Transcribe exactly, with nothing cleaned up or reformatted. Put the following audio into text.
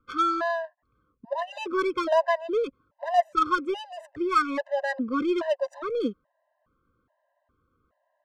मैले गरेका लगानीले मलाई सहजै निष्क्रिय आय प्रदान गरिरहेको छ नि।